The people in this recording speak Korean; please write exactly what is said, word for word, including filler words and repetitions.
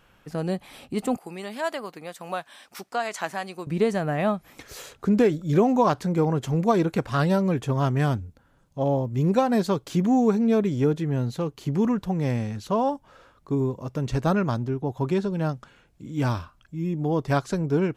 그래서는 이제 좀 고민을 해야 되거든요. 정말 국가의 자산이고 미래잖아요. 근데 이런 거 같은 경우는 정부가 이렇게 방향을 정하면 어, 민간에서 기부 행렬이 이어지면서 기부를 통해서 그 어떤 재단을 만들고 거기에서 그냥 야, 이 뭐 대학생들